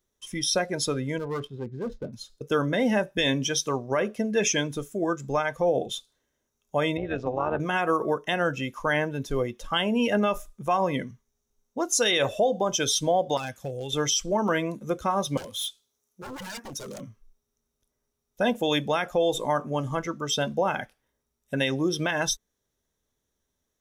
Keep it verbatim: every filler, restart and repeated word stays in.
few seconds of the universe's existence, but there may have been just the right condition to forge black holes. All you need is a lot of matter or energy crammed into a tiny enough volume. Let's say a whole bunch of small black holes are swarming the cosmos. What would happen to them? Thankfully, black holes aren't one hundred percent black, and they lose mass